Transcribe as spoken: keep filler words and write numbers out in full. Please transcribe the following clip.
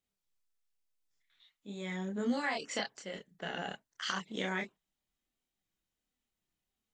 Yeah, the more I accept it, the happier I